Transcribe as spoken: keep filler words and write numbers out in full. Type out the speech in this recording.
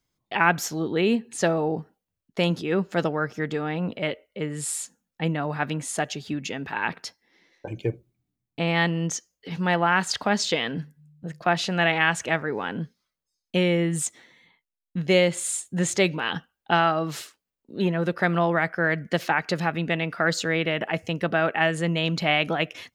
Absolutely. So thank you for the work you're doing. It is, I know, having such a huge impact. Thank you. And my last question, the question that I ask everyone, is this the stigma of, you know, the criminal record, the fact of having been incarcerated, I think about as a name tag, like